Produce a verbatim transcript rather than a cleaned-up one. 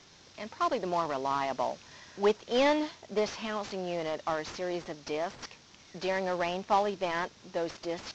and probably the more reliable. Within this housing unit are a series of discs. During a rainfall event, those discs